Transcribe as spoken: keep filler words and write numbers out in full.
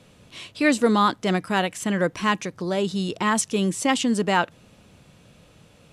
Here's Vermont Democratic Senator Patrick Leahy asking Sessions about